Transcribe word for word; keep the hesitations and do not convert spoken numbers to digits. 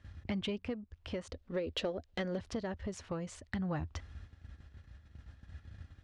And Jacob kissed Rachel and lifted up his voice and wept.